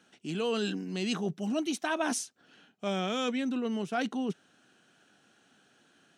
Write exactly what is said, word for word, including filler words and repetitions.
Y luego él me dijo, ¿pues dónde estabas? Ah, viendo los mosaicos.